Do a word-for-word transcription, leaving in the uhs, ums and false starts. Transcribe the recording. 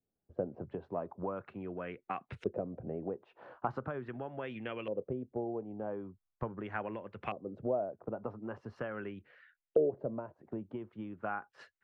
sense of just like working your way up the company, which I suppose in one way you know a lot of people and you know probably how a lot of departments work, but that doesn't necessarily automatically give you that